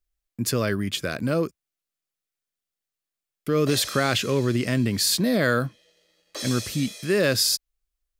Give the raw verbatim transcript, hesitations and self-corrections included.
until I reach that note. Throw this crash over the ending snare and repeat this